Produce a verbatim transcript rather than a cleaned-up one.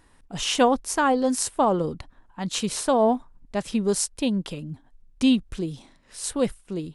A short silence followed, and she saw that he was thinking deeply, swiftly.